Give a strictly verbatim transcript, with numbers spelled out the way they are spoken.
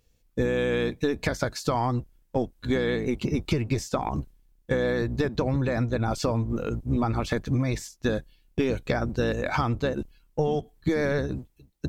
eh, Kazakstan och eh, Kirgizistan. Eh, det är de länderna som man har sett mest eh, ökad eh, handel. Och eh,